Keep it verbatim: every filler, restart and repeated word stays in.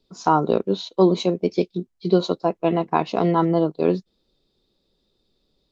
sağlıyoruz. Oluşabilecek DDoS ataklarına karşı önlemler alıyoruz.